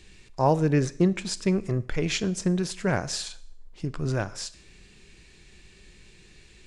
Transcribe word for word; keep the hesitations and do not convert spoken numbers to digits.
All that is interesting in patience in distress, he possessed.